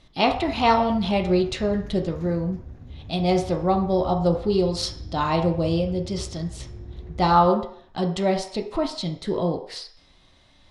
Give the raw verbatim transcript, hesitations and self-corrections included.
After Helen had returned to the room, and as the rumble of the wheels died away in the distance, Dowd addressed a question to Oakes.